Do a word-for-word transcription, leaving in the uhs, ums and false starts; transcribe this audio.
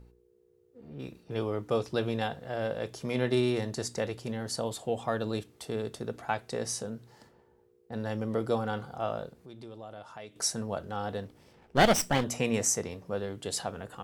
you know, we're both living at a, a community and just dedicating ourselves wholeheartedly to, to the practice. And and I remember going on, uh, we do a lot of hikes and whatnot, and a lot of spontaneous sitting, whether just having a